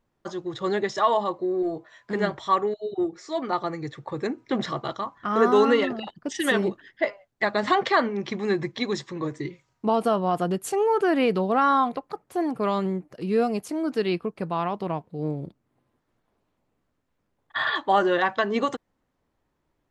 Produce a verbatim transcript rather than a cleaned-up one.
가지고 저녁에 샤워하고 그냥 음. 바로 수업 나가는 게 좋거든 좀 자다가. 근데 너는 약간 아, 아침에 그치. 뭐 해 약간 상쾌한 기분을 느끼고 싶은 거지. 맞아, 맞아. 내 친구들이 너랑 똑같은 그런 유형의 친구들이 그렇게 말하더라고. 맞아요. 약간 이것도